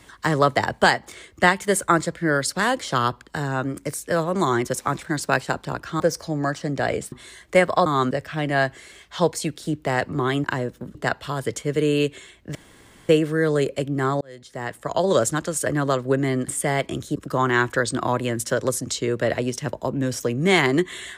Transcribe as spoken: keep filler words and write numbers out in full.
I love that. But back to this Entrepreneur Swag Shop. Um, it's online, so it's entrepreneur swag shop dot com. This cool merchandise. They have all um, that kind of helps you keep that mind, I've, that positivity. They really acknowledge that for all of us, not just, I know a lot of women set and keep going after as an audience to listen to, but I used to have all, mostly men.